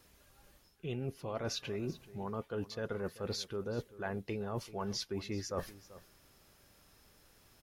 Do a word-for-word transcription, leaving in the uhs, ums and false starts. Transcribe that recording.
In forestry, monoculture refers to the planting of one species of